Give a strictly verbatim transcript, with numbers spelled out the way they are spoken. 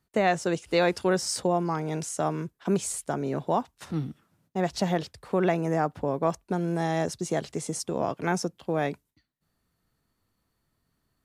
Det er så viktig, og jeg tror det er så mange som har mistet mye håp. Mm. Jeg vet ikke helt hvor lenge det har pågått, men eh, spesielt de siste årene så tror jeg